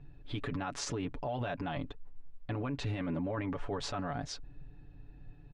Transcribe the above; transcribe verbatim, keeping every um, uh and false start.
He could not sleep all that night, and went to him in the morning before sunrise.